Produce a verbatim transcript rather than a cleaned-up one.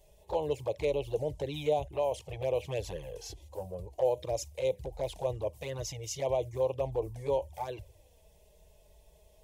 con los Vaqueros de Montería los primeros meses. Como en otras épocas, cuando apenas iniciaba, Jordan volvió al